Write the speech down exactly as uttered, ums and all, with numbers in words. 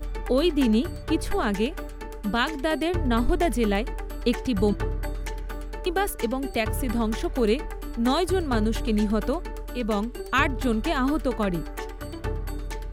ওই দিনই কিছু আগে বাগদাদের নাহদা জেলায় একটি বোমা বাস এবং ট্যাক্সি ধ্বংস করে নয় জন মানুষকে নিহত এবং আট জনকে আহত করে।